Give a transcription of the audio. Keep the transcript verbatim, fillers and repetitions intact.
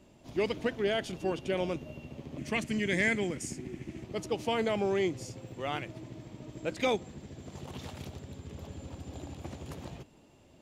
You're the quick reaction force, gentlemen. I'm trusting you to handle this. Let's go find our Marines. We're on it. Let's go.